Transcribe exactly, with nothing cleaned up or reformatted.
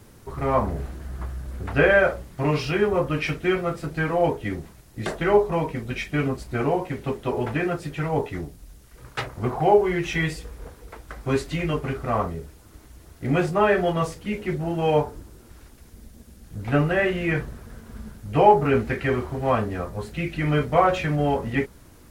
храму, де прожила до чотирнадцяти років. Із трьох років до чотирнадцяти років, тобто одинадцять років, виховуючись постійно при храмі. І ми знаємо, наскільки було для неї добрим таке виховання, оскільки ми бачимо, як